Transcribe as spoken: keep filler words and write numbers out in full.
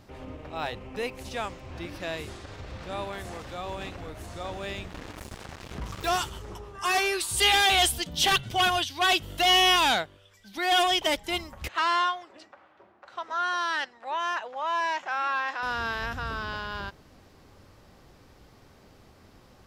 Alright, big jump, D K. Going, we're going, we're going. No! Are you serious? The checkpoint was right there! Really? That didn't count? Come on! What? What?